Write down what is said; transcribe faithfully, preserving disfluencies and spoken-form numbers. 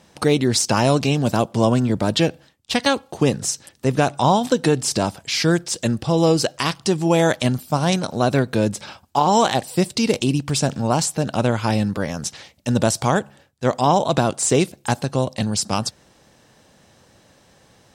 Upgrade your style game without blowing your budget? Check out Quince. They've got all the good stuff, shirts and polos, activewear, and fine leather goods, all at fifty to eighty percent less than other high-end brands. And the best part? They're all about safe, ethical, and responsible.